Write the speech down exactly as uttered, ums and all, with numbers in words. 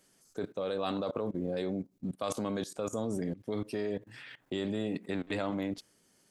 escritório e lá não dá pra ouvir. Aí eu faço uma meditaçãozinha, porque ele, ele realmente